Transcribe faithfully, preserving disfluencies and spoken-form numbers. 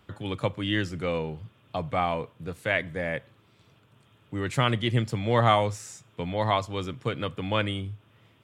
article a couple years ago about the fact that we were trying to get him to Morehouse, but Morehouse wasn't putting up the money.